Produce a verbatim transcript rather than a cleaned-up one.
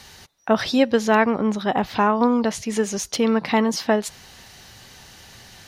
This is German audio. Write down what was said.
Auch hier besagen unsere Erfahrungen, dass diese Systeme keinesfalls